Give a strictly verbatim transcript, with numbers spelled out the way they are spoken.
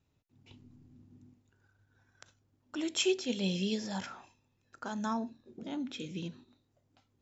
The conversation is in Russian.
включи телевизор канал эм ти ви